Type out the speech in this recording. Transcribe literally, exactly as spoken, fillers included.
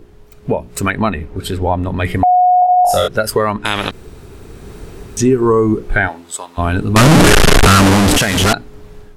Well, to make money, which is why I'm not making money. So that's where I'm at. Zero pounds online at the moment. I'm going to change that.